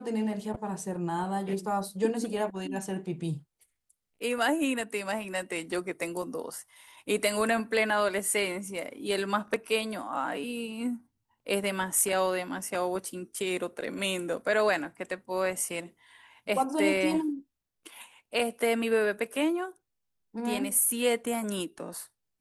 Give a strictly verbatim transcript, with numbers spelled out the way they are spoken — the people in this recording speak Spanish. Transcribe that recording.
tenía energía para hacer nada, yo estaba, yo ni siquiera podía ir a hacer pipí. Imagínate, imagínate, yo que tengo dos y tengo uno en plena adolescencia y el más pequeño, ay, es demasiado, demasiado bochinchero, tremendo. Pero bueno, ¿qué te puedo decir? ¿Cuántos años Este, tienen? este, mi bebé pequeño tiene Mm, siete añitos.